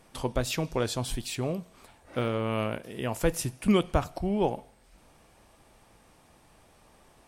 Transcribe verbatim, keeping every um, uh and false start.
notre passion pour la science-fiction. Euh, et en fait, c'est tout notre parcours